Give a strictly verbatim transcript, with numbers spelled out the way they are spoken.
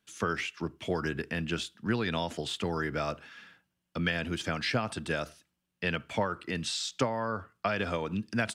first reported, and just really an awful story about a man who was found shot to death in a park in Star, Idaho. And that's